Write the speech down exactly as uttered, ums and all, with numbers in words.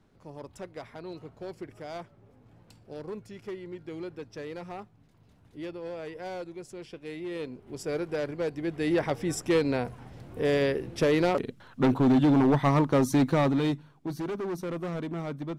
ka hortagga xanuunka Covid-ka ah oo runtii ka yimid dawladda China iyadoo ay aad uga soo shaqeeyeen wasaaradda arrimaha dibadda iyo xafiiskeena ee China dhankooda iyaguna waxa halkaas ka hadlay wasiirada wasaaradda arrimaha dibadda